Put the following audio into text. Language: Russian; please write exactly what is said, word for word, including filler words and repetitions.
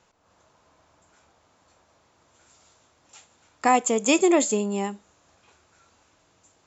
катя день рождения